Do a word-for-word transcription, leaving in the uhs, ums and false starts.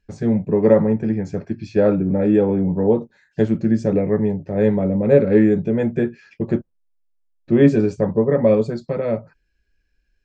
de un programa de inteligencia artificial, de una I A o de un robot, es utilizar la herramienta de mala manera. Evidentemente, lo que tú dices, están programados es para